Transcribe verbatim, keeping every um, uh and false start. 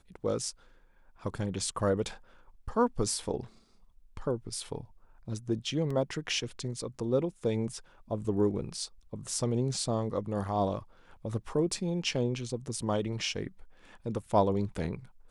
It was, how can I describe it, purposeful, purposeful, as the geometric shiftings of the little things of the ruins, of the summoning song of Norhala, of the protean changes of this mighty shape, and the following thing,